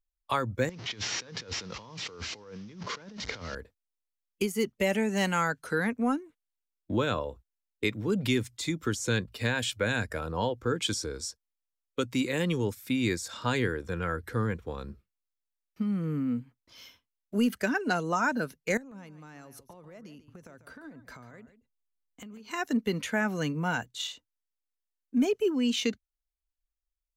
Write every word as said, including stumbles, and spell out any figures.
Our bank just sent us an offer for a new credit card. Is it better than our current one? Well, it would give two percent cash back on all purchases, but the annual fee is higher than our current one. Hmm. We've gotten a lot of airline miles already with our current card, and we haven't been traveling much. Maybe we should